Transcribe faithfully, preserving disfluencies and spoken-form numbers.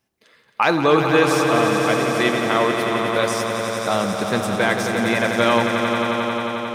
I loathe this. Um, I think Xavier Howard's one of the best um, defensive backs in the N F L.